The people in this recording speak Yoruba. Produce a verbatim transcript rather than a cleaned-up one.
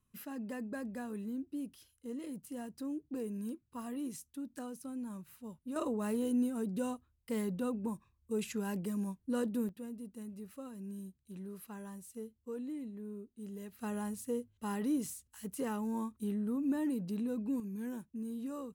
Ìfigagbága Olympic, eléyìí tí a tún ńpè ní Paris twenty oh four, yóò wáyé ní ọjọ́ kẹẹ̀ẹ́dọ́gbọ̀n oṣù Agẹmọ lọ́dún twenty twenty-four ní ìlú Faransé, olú-ìlú ilẹ̀ Faransé. Paris àti àwọn ìlú mẹ́rìndínlógún mìíràn ni yóò